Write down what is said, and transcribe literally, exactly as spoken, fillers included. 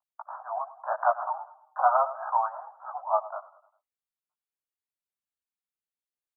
Aktion der Gattung Taranthaeae zuordnen.